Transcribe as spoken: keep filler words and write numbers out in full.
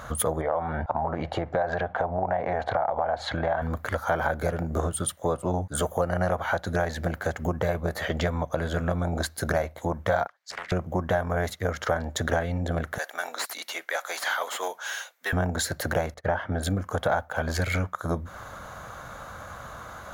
ጽውዮም ሙሉ ኢትዮጵያ ዝርከቡ ናይ ኤርትራ አባላት ስልያን ምክልኻል ሃገርን ብህጹጽ ቆጹ ዝኾነ ረብሓ ትግራይ ዝምልከት ጉዳይ በትሕጀም መቀለ ዘሎ መንግስት ትግራይ ክውዳ ዝርብ ጉዳይ መሬት ኤርትራን ትግራይን ዝምልከት መንግስት ኢትዮጵያ ከይተሓውሶ በመንግስት ትግራይ ጥራሕ ዝምልከቱ አካል ዝርብ ክግብ